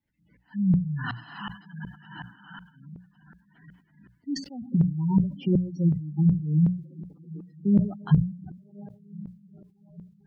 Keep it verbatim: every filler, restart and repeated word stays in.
Just like the molecules in the membrane fill up